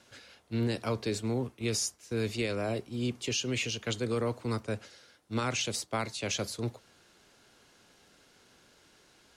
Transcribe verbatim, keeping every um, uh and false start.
autyzmu jest wiele i cieszymy się, że każdego roku na te marsze wsparcia, szacunku